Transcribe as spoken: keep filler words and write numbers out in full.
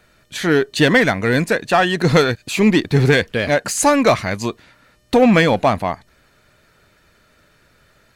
是姐妹两个人再加一个兄弟，对不对？对，哎，三个孩子都没有办法。